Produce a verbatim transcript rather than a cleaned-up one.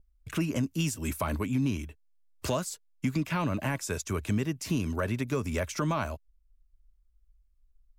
quickly and easily find what you need. Plus, you can count on access to a committed team ready to go the extra mile